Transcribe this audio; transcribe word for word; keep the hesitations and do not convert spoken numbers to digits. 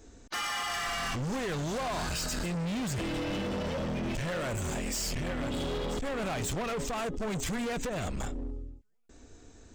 We're lost in music. Paradise. Paradise. Paradise one oh five point three F M.